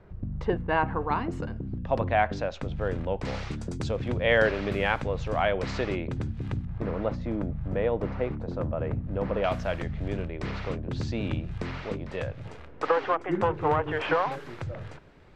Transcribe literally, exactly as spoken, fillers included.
to that horizon. Public access was very local. So if you aired in Minneapolis or Iowa City, you know, unless you mailed a tape to somebody, nobody outside your community was going to see what you did. So don't you want people to watch your show?